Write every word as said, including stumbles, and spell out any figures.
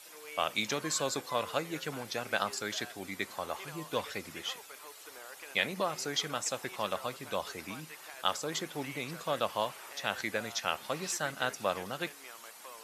و ایجاد سازوکارهایی که منجر به افزایش تولید کالاهای داخلی بشه. یعنی با افزایش مصرف کالاهای داخلی، افزایش تولید این کالاها، چرخیدن چرخهای صنعت و رونق